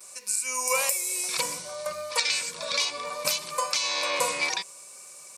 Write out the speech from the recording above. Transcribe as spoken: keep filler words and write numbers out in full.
It's away.